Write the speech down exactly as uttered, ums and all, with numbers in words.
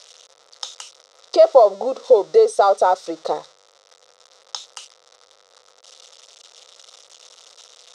Cape of Good Hope dey South Africa.